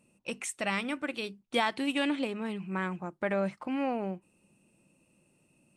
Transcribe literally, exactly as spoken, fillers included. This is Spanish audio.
extraño porque ya tú y yo nos leímos el manhwa, pero es como,